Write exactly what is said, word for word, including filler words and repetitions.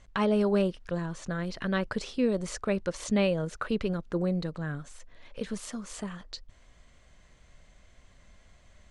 I lay awake last night, and I could hear the scrape of snails creeping up the window glass. It was so sad.